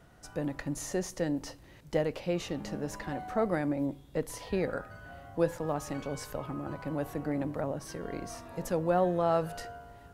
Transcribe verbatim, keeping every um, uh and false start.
It's been a consistent dedication to this kind of programming. It's here with the Los Angeles Philharmonic and with the Green Umbrella series. It's a well-loved,